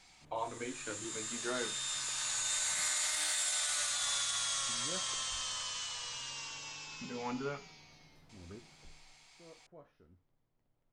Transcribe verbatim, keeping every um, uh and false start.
Automation, you think you drive? Yep. Do you want to do that? Maybe. So, question.